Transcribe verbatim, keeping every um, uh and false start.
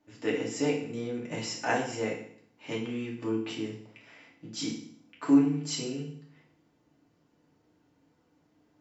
with the exact name as Isaac Henry Burkill, Jit Koon Ch'ng